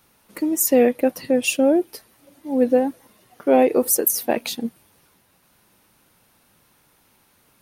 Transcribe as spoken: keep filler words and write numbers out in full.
The Commissaire cut her short with a cry of satisfaction.